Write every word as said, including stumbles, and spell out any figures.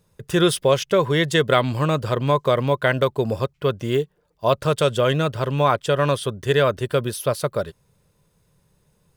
ଏଥିରୁ ସ୍ପଷ୍ଟ ହୁଏ ଯେ ବ୍ରାହ୍ମଣ ଧର୍ମ କର୍ମକାଣ୍ଡକୁ ମହତ୍ତ୍ୱ ଦିଏ ଅଥଚ ଜୈନଧର୍ମ ଆଚରଣ ଶୁଦ୍ଧିରେ ଅଧିକ ବିଶ୍ୱାସ କରେ ।